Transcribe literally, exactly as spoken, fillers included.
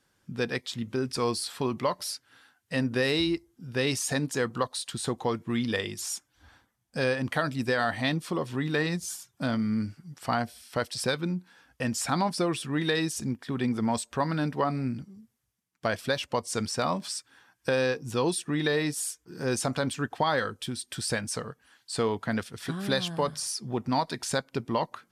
that actually build those full blocks, and they they send their blocks to so-called relays. Uh, and currently there are a handful of relays, um, five, five to seven. And some of those relays, including the most prominent one by Flashbots themselves, uh, those relays uh, sometimes require to to censor. So kind of ah. Flashbots would not accept a block